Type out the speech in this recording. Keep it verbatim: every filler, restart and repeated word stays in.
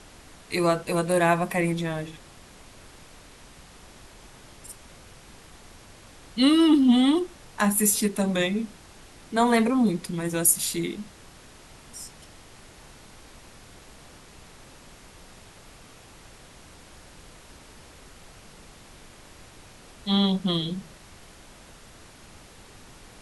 Eu, a- eu adorava Carinha de Anjo. Uhum. Assisti também. Não lembro muito, mas eu assisti. Uhum.